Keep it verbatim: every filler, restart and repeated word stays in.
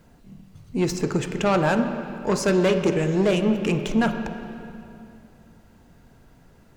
just för kursportalen och så lägger du en länk, en knapp